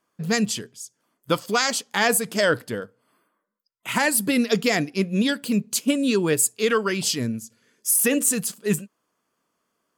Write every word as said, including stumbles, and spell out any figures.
adventures. The Flash as a character has been, again, in near continuous iterations since its